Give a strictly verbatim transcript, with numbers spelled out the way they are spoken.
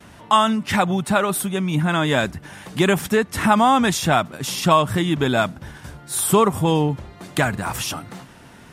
آن کبوتر و سوی میهن آید، گرفته تمام شب شاخه‌ای به لب، سرخ و گرد افشان.